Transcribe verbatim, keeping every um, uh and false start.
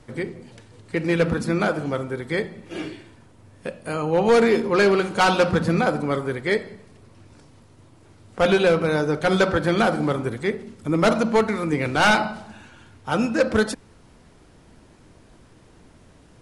கிட்னியில பிரச்சனைனா அதுக்கு மருந்து இருக்கு. ஒவ்வொரு விளைவுகளுக்கு காலில் பிரச்சனைனா அதுக்கு மருந்து இருக்கு. பல்லுல கண்ணில் பிரச்சனைனா அதுக்கு மருந்து இருக்கு. அந்த மருந்து போட்டு இருந்தீங்கன்னா அந்த பிரச்சனை